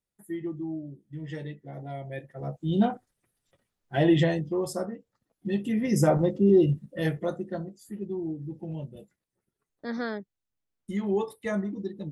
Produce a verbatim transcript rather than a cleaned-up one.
filho do, de um gerente lá da América Latina. Aí ele já entrou, sabe, meio que visado, né? Que é praticamente filho do, do comandante. Uhum. E o outro que é amigo dele também,